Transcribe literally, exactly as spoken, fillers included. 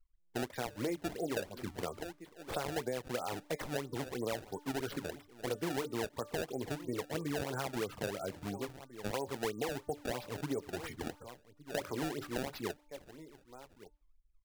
En ik ga mee tot onderwijs actief bedanken. Samen werken we aan excellent beroepsonderwijs voor iedere student. En dat doen we door praktijkonderzoek binnen M B O en H B O-scholen uit te voeren. En hoger voor een mooie podcast en videoproductie doen. Kijk voor meer informatie op